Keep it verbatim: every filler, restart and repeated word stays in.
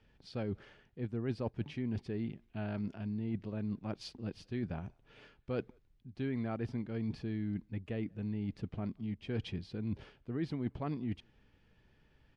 So if there is opportunity um, and need, then let's let's do that. But doing that isn't going to negate the need to plant new churches. And the reason we plant new